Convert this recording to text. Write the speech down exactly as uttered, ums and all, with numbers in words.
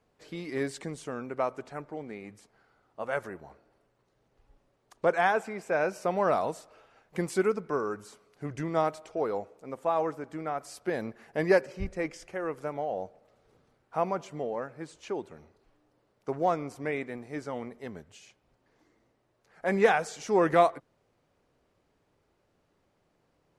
He is concerned about the temporal needs of everyone. But as he says somewhere else, consider the birds who do not toil and the flowers that do not spin, and yet he takes care of them all. How much more his children, the ones made in his own image? And yes, sure, God